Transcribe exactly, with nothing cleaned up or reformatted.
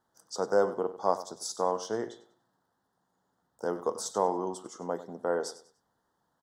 So there we've got a path to the style sheet. There we've got the style rules which we're making the various